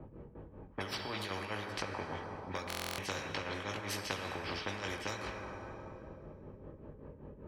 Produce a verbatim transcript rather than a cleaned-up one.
Eusko Jaurlaritzako bakegintza eta elkarbizitza suspendaritza